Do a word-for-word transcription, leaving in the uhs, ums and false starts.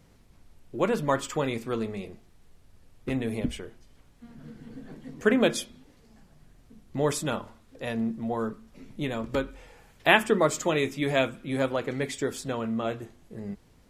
What does March twentieth really mean in New Hampshire? Pretty much more snow and more, you know, but after March twentieth, you have you have like a mixture of snow and mud and